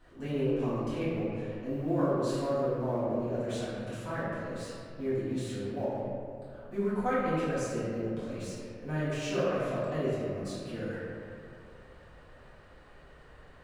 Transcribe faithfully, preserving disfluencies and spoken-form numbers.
leaning upon the table, and Mort was farther along on the other side of the fireplace, near the eastern wall. We were quite interested in the place, and I am sure I felt anything but secure.